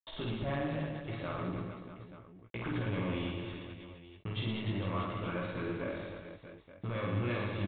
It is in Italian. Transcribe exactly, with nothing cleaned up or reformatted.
di pelle e sangue. E qui fermiamo lì. Non c'è niente di romantico nell'essere depressi. Dov'è un